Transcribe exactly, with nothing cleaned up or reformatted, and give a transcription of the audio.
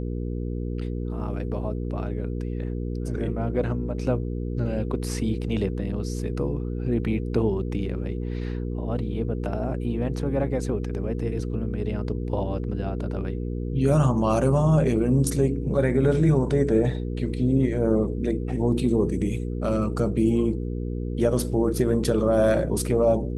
हाँ भाई, बहुत पार करती है। अगर सही। मैं अगर हम मतलब अ, कुछ सीख नहीं लेते हैं उससे तो रिपीट तो होती है भाई। और ये बता, इवेंट्स वगैरह कैसे होते थे भाई तेरे स्कूल में? मेरे यहाँ तो बहुत मज़ा आता था भाई। यार हमारे वहाँ इवेंट्स लाइक रेगुलरली होते ही थे, क्योंकि लाइक वो चीज़ होती थी, अ, कभी या तो स्पोर्ट्स इवेंट चल रहा है, उसके बाद